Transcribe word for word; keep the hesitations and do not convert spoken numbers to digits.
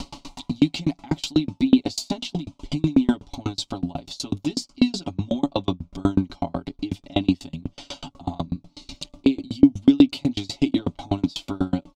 you can actually be essentially pinning your opponents for life. So this is a more of a burn card, if anything. Um, it, you really can just hit your opponents for